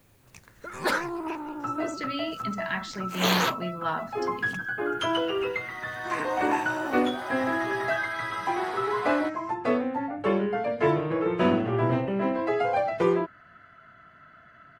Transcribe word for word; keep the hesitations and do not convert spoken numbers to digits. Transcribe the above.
Supposed to be into actually being what we love to be.